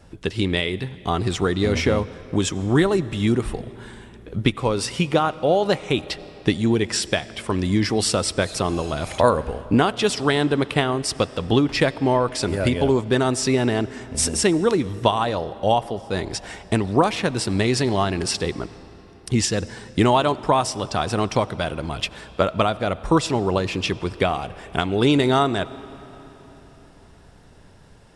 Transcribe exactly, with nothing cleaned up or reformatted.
that he made on his radio show was really beautiful, because he got all the hate that you would expect from the usual suspects on the left. Horrible. Not just random accounts, but the blue check marks and yeah, the people yeah. who have been on C N N s- saying really vile, awful things. And Rush had this amazing line in his statement. He said, you know, I don't proselytize, I don't talk about it much, but, but I've got a personal relationship with God, and I'm leaning on that